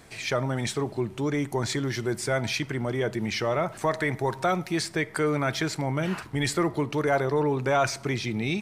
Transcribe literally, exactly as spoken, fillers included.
și anume Ministerul Culturii, Consiliul Județean și Primăria Timișoara. Foarte important este că în acest moment Ministerul Culturii are rolul de a sprijini